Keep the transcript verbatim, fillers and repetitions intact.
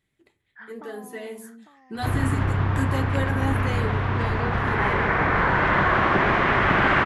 Entonces, no sé si tú te acuerdas de un juego que